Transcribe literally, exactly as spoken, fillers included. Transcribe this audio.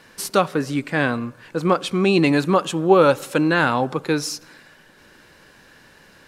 stuff as you can, as much meaning, as much worth for now, because